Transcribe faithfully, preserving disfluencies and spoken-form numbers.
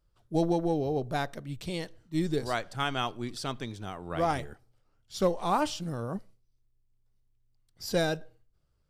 whoa, whoa, whoa, whoa, whoa, back up. You can't do this. Right, time out. We, something's not right, right here. So Ochsner said,